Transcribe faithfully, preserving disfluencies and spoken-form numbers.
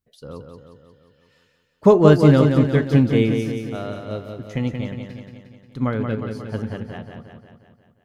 So, quote was, you know, through thirteen days uh, of training camp, Demario Douglas hasn't had a bad one.